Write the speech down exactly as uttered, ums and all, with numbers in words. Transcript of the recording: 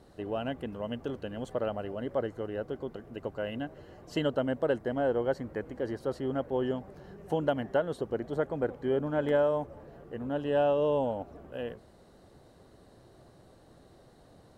marihuana, que normalmente lo teníamos para la marihuana y para el clorhidrato de cocaína, sino también para el tema de drogas sintéticas, y esto ha sido un apoyo fundamental. Nuestro perito se ha convertido en un aliado, en un aliado eh,